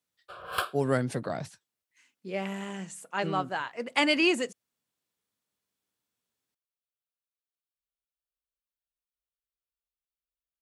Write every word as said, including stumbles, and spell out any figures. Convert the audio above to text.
or room for growth. Yes, I mm. love that. And it is, it's